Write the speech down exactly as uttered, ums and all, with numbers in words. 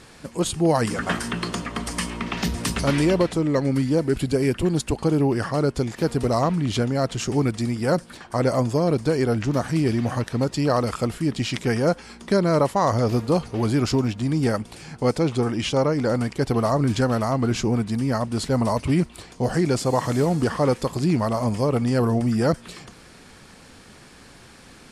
أسبوعيا. النيابة العمومية بابتدائية تونس تقرر إحالة الكاتب العام لجامعة الشؤون الدينية على أنظار الدائرة الجناحية لمحاكمته على خلفية شكاية كان رفعها ضده وزير الشؤون الدينية. وتجدر الإشارة إلى أن الكاتب العام للجامعة العامة للشؤون الدينية عبد السلام العطوي أحيل صباح اليوم بحالة تقديم على أنظار النيابة العمومية